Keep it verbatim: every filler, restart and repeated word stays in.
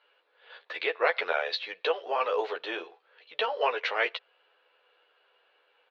To get recognized, you don't want to overdo. You don't want to try to